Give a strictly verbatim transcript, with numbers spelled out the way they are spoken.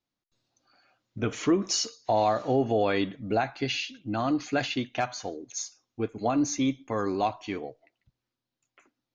The fruits are ovoid, blackish, non-fleshy capsules with one seed per locule.